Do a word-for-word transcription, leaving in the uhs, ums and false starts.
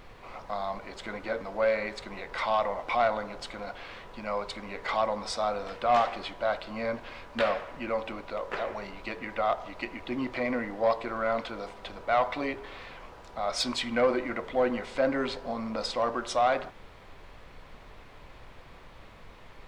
Um, it's going to get in the way. It's going to get caught on a piling. It's going to, you know, it's going to get caught on the side of the dock as you're backing in. No, you don't do it that, that way. You get your dock, you get your dinghy painter. You walk it around to the to the bow cleat. Uh, since you know that you're deploying your fenders on the starboard side,